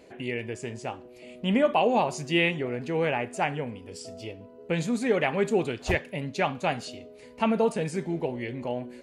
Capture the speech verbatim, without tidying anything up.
别人的身上。你没有把握好时间，有人就会来占用你的时间。本书是由两位作者 Jack and John 撰写，他们都曾是 Google 员工，